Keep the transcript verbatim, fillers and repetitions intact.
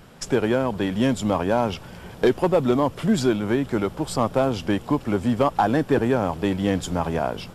L'extérieur des liens du mariage est probablement plus élevé que le pourcentage des couples vivant à l'intérieur des liens du mariage.